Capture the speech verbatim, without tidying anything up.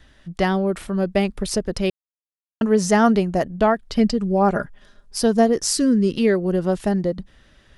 downward from a bank precipitation, and resounding that dark-tinted water, so that it soon the ear would have offended.